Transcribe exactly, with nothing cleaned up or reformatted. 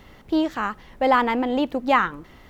พี่คะเวลานั้นมันรีบทุกอย่าง